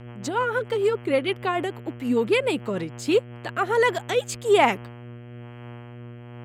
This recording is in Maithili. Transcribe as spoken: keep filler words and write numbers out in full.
जँ अहाँ कहियो क्रेडिट कार्डक उपयोगे नहि करैत छी तऽ अहाँ लग अछि किएक?